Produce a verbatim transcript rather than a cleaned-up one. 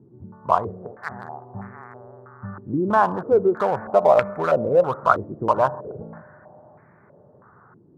bajset. Vi människor brukar ofta bara spola ner vårt bajs i toaletten.